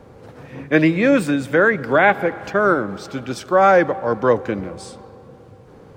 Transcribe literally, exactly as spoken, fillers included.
And he uses very graphic terms to describe our brokenness.